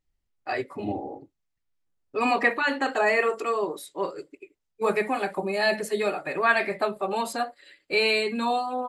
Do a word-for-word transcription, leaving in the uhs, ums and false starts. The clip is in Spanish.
Hay como, como que falta traer otros, o- igual que con la comida, qué sé yo, la peruana, que es tan famosa, eh, no.